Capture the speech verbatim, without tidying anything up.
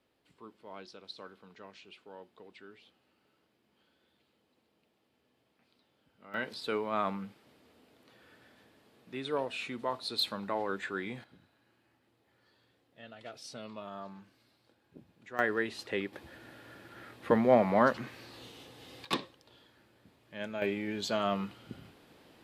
fruit flies that I started from Josh's Frog Cultures. Alright, so um, these are all shoe boxes from Dollar Tree. And I got some um, dry erase tape from Walmart. And I use um,